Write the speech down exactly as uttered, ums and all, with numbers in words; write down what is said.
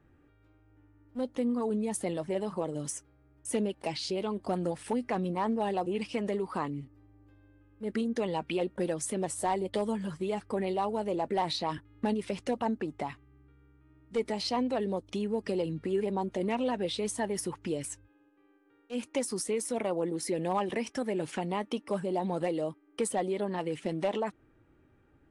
No tengo uñas en los dedos gordos. Se me cayeron cuando fui caminando a la Virgen de Luján. Me pinto en la piel pero se me sale todos los días con el agua de la playa, manifestó Pampita, detallando el motivo que le impide mantener la belleza de sus pies. Este suceso revolucionó al resto de los fanáticos de la modelo, que salieron a defenderla.